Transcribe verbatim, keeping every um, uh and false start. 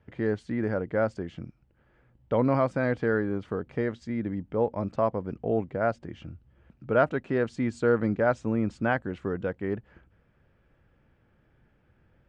K F C, they had a gas station. Don't know how sanitary it is for a K F C to be built on top of an old gas station. But after K F C serving gasoline snackers for a decade,